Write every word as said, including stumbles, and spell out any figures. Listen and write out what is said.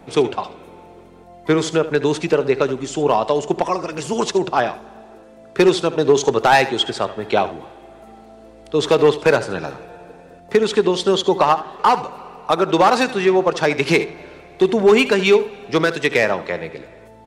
उसे उठा। फिर उसने अपने दोस्त की तरफ देखा जो कि सो रहा था, उसको पकड़ करके जोर से उठाया। फिर उसने अपने दोस्त को बताया कि उसके साथ में क्या हुआ। तो उसका दोस्त फिर हंसने लगा। फिर उसके दोस्त ने उसको कहा, अब अगर दोबारा से तुझे वो परछाई दिखे तो तू वही कहियो जो मैं तुझे कह रहा हूं कहने के लिए।